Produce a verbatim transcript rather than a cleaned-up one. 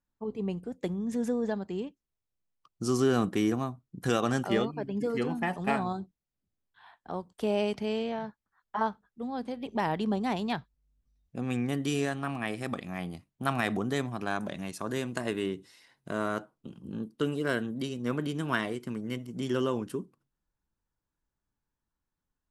Thôi thì mình cứ tính dư dư ra một tí. Dư dư một tí đúng không, thừa còn hơn thiếu, Ờ, phải tính dư thiếu chứ. một phát Đúng căng. rồi. Ok, thế ờ, à, đúng rồi, thế định bảo là đi mấy ngày ấy nhỉ? Mình nên đi năm ngày hay bảy ngày nhỉ, năm ngày bốn đêm hoặc là bảy ngày sáu đêm, tại vì ờ, tôi nghĩ là đi, nếu mà đi nước ngoài ấy, thì mình nên đi, đi lâu lâu một chút.